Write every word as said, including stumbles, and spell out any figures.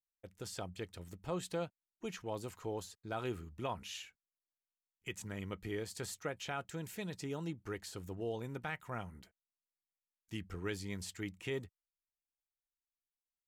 the subject of the poster, which was, of course, La Revue Blanche. Its name appears to stretch out to infinity on the bricks of the wall in the background. The Parisian street kid